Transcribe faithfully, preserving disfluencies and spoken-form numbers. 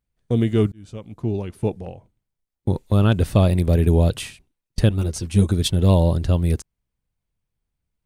let me go do something cool like football. Well, and I defy anybody to watch ten minutes of Djokovic Nadal and tell me it's